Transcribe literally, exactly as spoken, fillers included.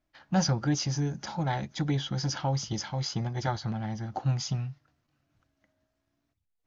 那首歌其实后来就被说是抄袭，抄袭那个叫什么来着，空心。